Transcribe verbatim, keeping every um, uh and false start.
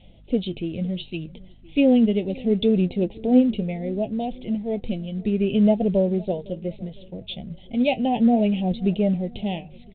fidgety in her seat, feeling that it was her duty to explain to Mary what must, in her opinion, be the inevitable result of this misfortune, and yet not knowing how to begin her task.